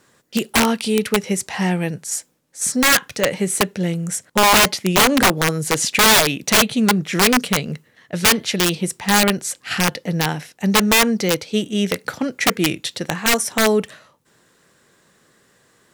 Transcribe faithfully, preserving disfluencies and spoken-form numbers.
He argued with his parents, snapped at his siblings, or led the younger ones astray, taking them drinking. Eventually, his parents had enough and demanded he either contribute to the household